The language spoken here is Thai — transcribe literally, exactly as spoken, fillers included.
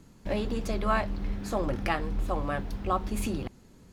เอ้ยดีใจด้วยส่งเหมือนกันส่งมารอบที่สี่แล้ว